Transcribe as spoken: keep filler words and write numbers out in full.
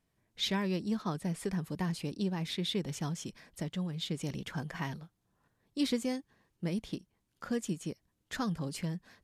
十二月一号在斯坦福大学意外逝世的消息在中文世界里传开了，一时间媒体、科技界、创投圈